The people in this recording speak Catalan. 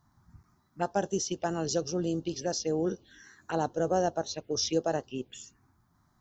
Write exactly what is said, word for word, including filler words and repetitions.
Va participar en els Jocs Olímpics de Seül a la prova de persecució per equips.